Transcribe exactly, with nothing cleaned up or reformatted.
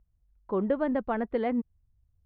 கொண்டு வந்த பணத்துல